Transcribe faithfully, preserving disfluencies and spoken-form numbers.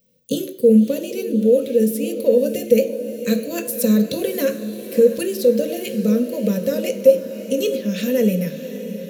ᱤᱧ ᱠᱳᱢᱯᱟᱱᱤ ᱨᱮᱱ ᱵᱳᱨᱰ ᱨᱟᱹᱥᱤᱭᱟᱹ ᱠᱚ ᱦᱚᱛᱮᱛᱮ ᱟᱠᱚᱣᱟᱜ ᱥᱟᱨᱛᱷᱚ ᱨᱮᱱᱟᱜ ᱠᱷᱟᱹᱯᱟᱹᱨᱤ ᱥᱚᱫᱚᱨ ᱞᱟᱹᱜᱤᱫ ᱵᱟᱝᱠᱚ ᱵᱟᱛᱟᱣ ᱞᱮᱫᱛᱮ ᱤᱧᱤᱧ ᱦᱟᱦᱟᱲᱟ ᱞᱮᱱᱟ ᱾